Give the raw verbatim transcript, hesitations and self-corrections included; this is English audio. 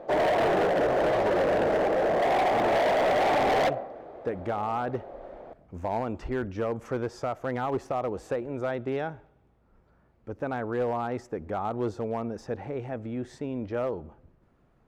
That God volunteered Job for this suffering. I always thought it was Satan's idea, but then I realized that God was the one that said, hey, have you seen Job?